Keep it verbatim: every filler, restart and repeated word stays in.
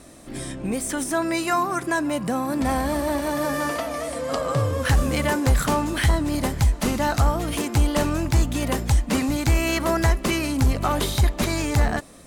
میسوزم یار نمیدانه همیره میخوام همیره میره آهی دلم بگیره بمیری و نبینی عاشقی